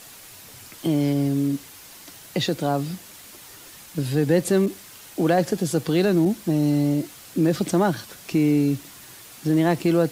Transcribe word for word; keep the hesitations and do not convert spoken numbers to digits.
אשת רב, ובעצם אולי קצת תספרי לנו מאיפה צמחת, כי זה נראה כאילו את